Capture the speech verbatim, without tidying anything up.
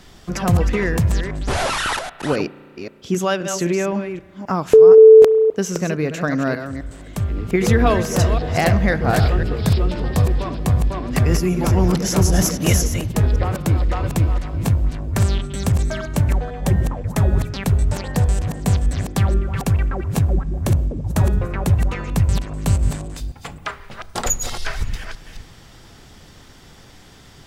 Tom with here. Wait, he's live in studio? Oh, fuck. This is gonna be a train wreck. Here's your host, Adam Hairhawk.